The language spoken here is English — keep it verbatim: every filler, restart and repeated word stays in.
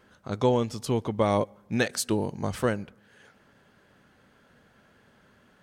I go on to talk about Nextdoor, my friend.